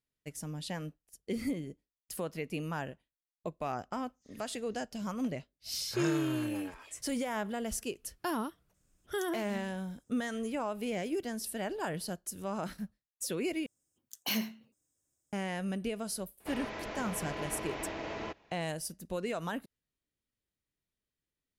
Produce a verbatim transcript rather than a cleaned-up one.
liksom har känt i två, tre timmar och bara, ja, ah, varsågoda, ta hand om det. Shit. Så jävla läskigt. Ja. eh, men ja, vi är ju dens föräldrar, så att vad, så är det ju. Eh, men det var så fruktansvärt läskigt. Eh, så att både jag och Marcus